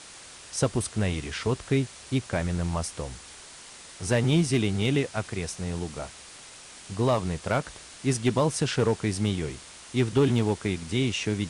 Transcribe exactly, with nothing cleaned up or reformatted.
с опускной решеткой и каменным мостом. За ней зеленели окрестные луга. Главный тракт изгибался широкой змеей, и вдоль него кое-где еще виднелись